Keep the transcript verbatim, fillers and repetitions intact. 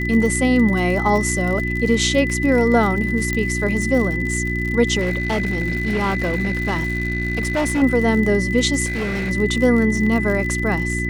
In the same way, also, it is Shakespeare alone who speaks for his villains, Richard, Edmund, Iago, Macbeth, expressing for them those vicious feelings which villains never express.